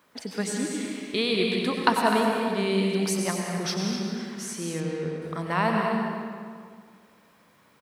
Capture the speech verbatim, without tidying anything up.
cette fois-ci, et il est plutôt affamé. Il est, donc c'est un cochon, c'est euh, un âne.